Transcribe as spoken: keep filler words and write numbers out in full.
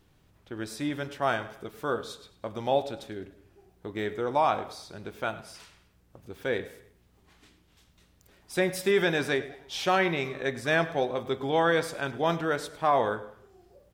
to receive in triumph the first of the multitude who gave their lives in defense of the faith. Saint Stephen is a shining example of the glorious and wondrous power